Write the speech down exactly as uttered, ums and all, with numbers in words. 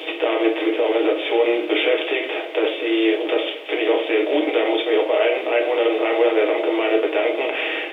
da mit, mit der Organisation beschäftigt, dass sie, und das finde ich auch sehr gut, und da muss ich mich auch bei allen Einwohnern und Einwohnern der Samtgemeinde bedanken,